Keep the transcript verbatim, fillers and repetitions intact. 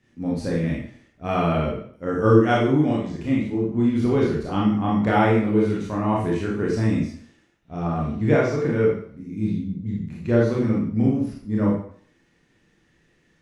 won't say a name. Uh, or, or uh, we won't use the Kings. We'll, we'll use the Wizards. I'm I'm Guy in the Wizards front office. You're Chris Haynes. Um, you guys looking to you, you guys looking to move? You know,